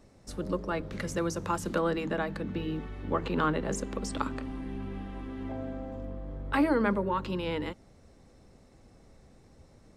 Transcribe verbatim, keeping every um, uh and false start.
this would look like, because there was a possibility that I could be working on it as a postdoc. I can remember walking in and